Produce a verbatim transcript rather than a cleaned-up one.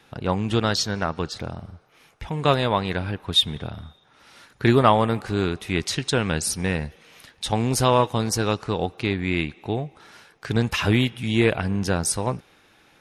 영존하시는 아버지라 평강의 왕이라 할 것입니다. 그리고 나오는 그 뒤에 칠 절 말씀에 정사와 권세가 그 어깨 위에 있고 그는 다윗 위에 앉아서